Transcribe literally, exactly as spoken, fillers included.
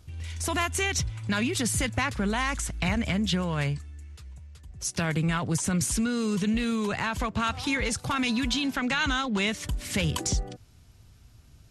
So that's it. Now you just sit back, relax, and enjoy. Starting out with some smooth, new Afropop, here is Kwame Eugene from Ghana with Fate.